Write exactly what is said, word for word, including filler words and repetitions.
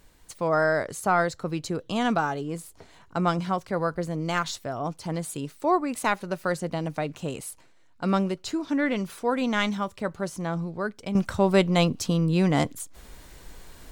for SARS-C o V two antibodies among healthcare workers in Nashville, Tennessee, four weeks after the first identified case. Among the two hundred forty-nine healthcare personnel who worked in COVID nineteen units,